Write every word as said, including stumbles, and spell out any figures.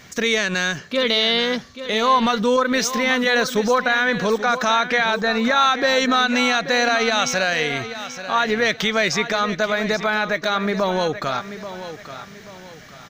मिस्त्री है ना केड़े ओ मजदूर मिस्त्री हैं जेड़े सुबह टाइम ही फुलका खा के आते हैं या बेईमानी आ तेरा ही आसरा है। आज वेखी वैसी काम ते वहिंदे पाया ते काम ही बहु औखा।